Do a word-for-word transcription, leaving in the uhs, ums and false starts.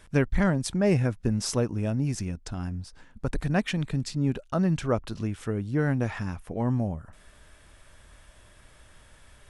Their parents may have been slightly uneasy at times, but the connection continued uninterruptedly for a year and a half or more.